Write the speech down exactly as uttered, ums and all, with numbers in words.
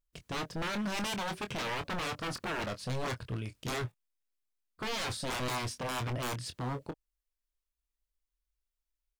Men han har då förklarat om att han skadat sin jaktolycka. Garcia läste även Eds bok